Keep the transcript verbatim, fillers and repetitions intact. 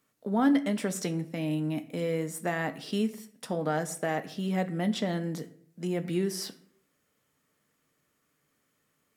One interesting thing is that Heath told us that he had mentioned the abuse